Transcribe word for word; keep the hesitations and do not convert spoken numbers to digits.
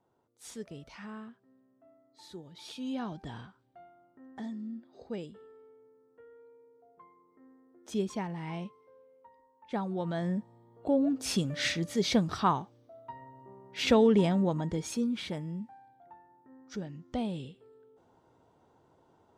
赐给他所需要的恩惠。接下来，让我们恭请十字圣号，收敛我们的心神，准备